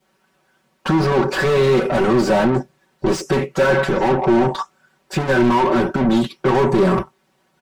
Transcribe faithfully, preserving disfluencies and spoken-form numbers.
Toujours créé à Lausanne, les spectacles rencontrent finalement un public européen.